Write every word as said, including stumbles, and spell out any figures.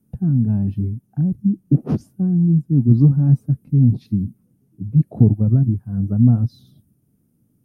Igitangaje ari uko usanga inzego zo hasi akenshi bikorwa babihanze amaso